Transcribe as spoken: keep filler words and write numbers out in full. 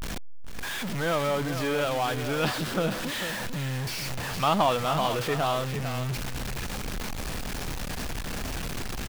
没有没有，就觉得哇，你真的，嗯，蛮好的，蛮好的，非常非常。